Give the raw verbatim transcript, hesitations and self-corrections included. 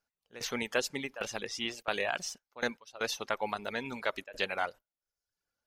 Les unitats militars a les Illes Balears foren posades sota comandament d'un capità general.